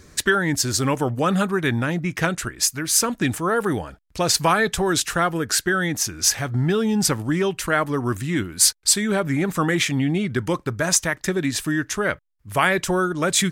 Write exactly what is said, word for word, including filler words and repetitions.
Experiences in over one hundred ninety countries. There's something for everyone. Plus, Viator's travel experiences have millions of real traveler reviews, so you have the information you need to book the best activities for your trip. Viator lets you